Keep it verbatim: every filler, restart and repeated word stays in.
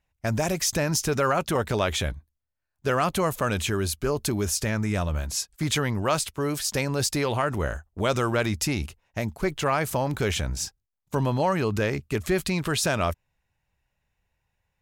And that extends to their outdoor collection. Their outdoor furniture is built to withstand the elements, featuring rust-proof stainless steel hardware, weather-ready teak, and quick-dry foam cushions. For Memorial Day, get fifteen percent off.